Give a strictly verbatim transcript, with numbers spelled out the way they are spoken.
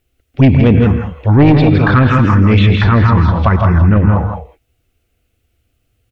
We win them. Marines are the constant our nation counts on to fight the unknown.